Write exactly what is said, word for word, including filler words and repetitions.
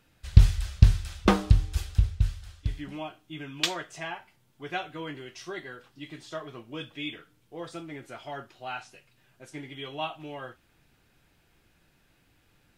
If you want even more attack, without going to a trigger, you can start with a wood beater, or something that's a hard plastic. That's going to give you a lot more